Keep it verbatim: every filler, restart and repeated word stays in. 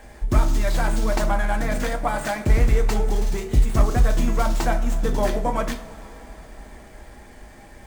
Rap nation, so whenever I next step pass and clean it, go go pay. If I would have to be rap star, is the go over my